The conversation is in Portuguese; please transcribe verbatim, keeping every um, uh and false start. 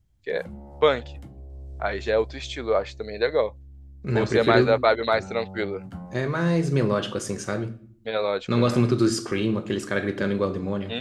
que é punk. Aí já é outro estilo, eu acho também legal. Não, Ou você é mais a vibe mais tranquila? É mais melódico assim, sabe? Melódico, Não gosto né? muito dos scream, aqueles caras gritando igual demônio.